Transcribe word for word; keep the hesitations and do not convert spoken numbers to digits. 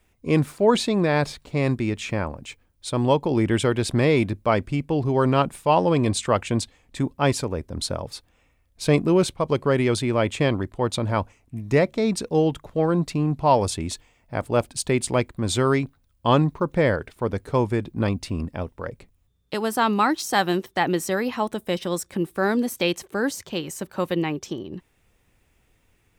Enforcing that can be a challenge. Some local leaders are dismayed by people who are not following instructions to isolate themselves. Saint Louis Public Radio's Eli Chen reports on how decades-old quarantine policies have left states like Missouri unprepared for the covid nineteen outbreak. It was on March seventh that Missouri health officials confirmed the state's first case of covid nineteen.